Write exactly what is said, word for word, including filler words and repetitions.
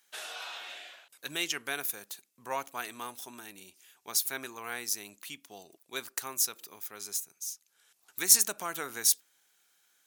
A major benefit brought by Imam Khomeini was familiarizing people with the concept of resistance. This is the part of this